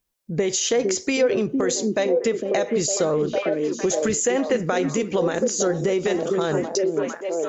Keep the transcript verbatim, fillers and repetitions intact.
The Shakespeare in Perspective episode was presented by diplomat Sir David Hunt.